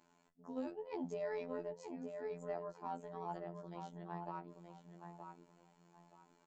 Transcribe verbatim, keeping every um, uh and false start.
Gluten and dairy were the two foods that were causing a lot of inflammation in my body.